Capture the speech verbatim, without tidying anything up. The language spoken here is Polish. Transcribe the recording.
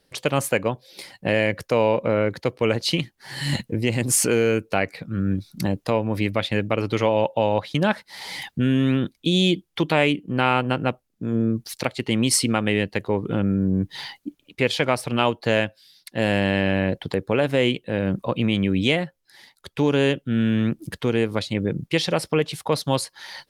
czternastego, kto, kto poleci, więc tak, to mówi właśnie bardzo dużo o, o Chinach i tutaj na, na, na, w trakcie tej misji mamy tego um, pierwszego astronautę e, tutaj po lewej e, o imieniu Ye, który, który właśnie pierwszy raz poleci w kosmos.